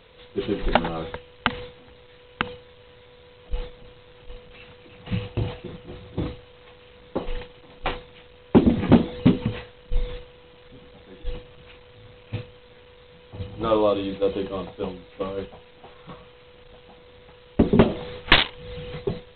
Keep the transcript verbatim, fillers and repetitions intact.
beschäftigen. Not a lot of these I take on film, sorry.